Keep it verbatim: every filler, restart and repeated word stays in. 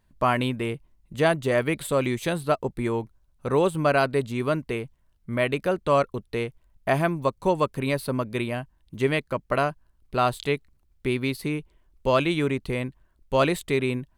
ਪਾਣੀ ਦੇ ਜਾਂ ਜੈਵਿਕ ਸੋਲਿਊਸ਼ਨਜ਼ ਦਾ ਉਪਯੋਗ ਰੋਜ਼ਮਰ੍ਹਾ ਦੇ ਜੀਵਨ ਤੇ ਮੈਡੀਕਲ ਤੌਰ ਉੱਤੇ ਅਹਿਮ ਵੱਖੋ ਵੱਖਰੀਆਂ ਸਮੱਗਰੀਆਂ ਜਿਵੇਂ ਕੱਪੜਾ, ਪਲਾਸਟਿਕ, ਪੀਵੀਸੀ, ਪੌਲੀਯੂਰੀਥੇਨ, ਪੌਲੀਸਟੀਰੀਨ